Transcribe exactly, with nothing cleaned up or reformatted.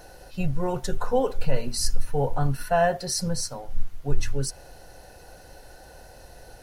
He brought a court case for unfair dismissal, which was